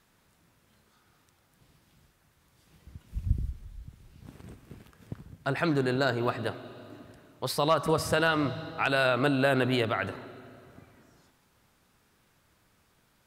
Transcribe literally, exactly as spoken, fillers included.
الحمد لله وحده والصلاة والسلام على من لا نبي بعده.